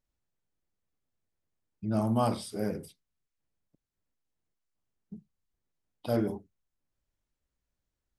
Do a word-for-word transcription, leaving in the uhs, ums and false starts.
İnanılmaz. Evet. Tabii.